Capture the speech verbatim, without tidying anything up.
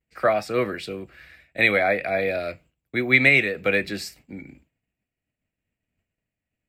cross over. So anyway, I, I uh, we, we made it, but it just,